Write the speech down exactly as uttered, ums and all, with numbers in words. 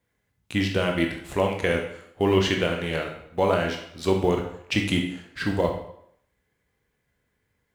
Kis Dávid, flanker, Hollósi Dániel, Balázs, Zobor, Csiki, Suva.